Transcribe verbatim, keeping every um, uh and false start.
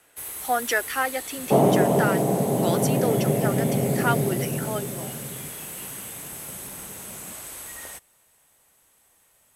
看着他一天天長大，我知道總有一天他會離開我。